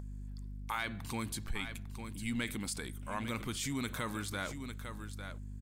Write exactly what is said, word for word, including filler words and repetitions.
I'm going to pick. You make a mistake, or I'm going to put you in a covers that